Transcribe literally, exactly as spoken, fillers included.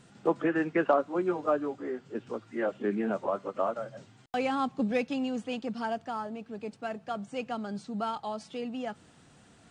तो फिर इनके साथ वही होगा जो कि इस वक्त ये ऑस्ट्रेलियन अखबार बता रहा है। और यहाँ आपको ब्रेकिंग न्यूज दें कि भारत का आलमी क्रिकेट पर कब्जे का मंसूबा ऑस्ट्रेलिया